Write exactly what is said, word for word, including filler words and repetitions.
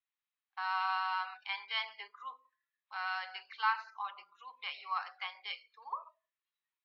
um, and then the group, uh, the class or the group that you are attended to,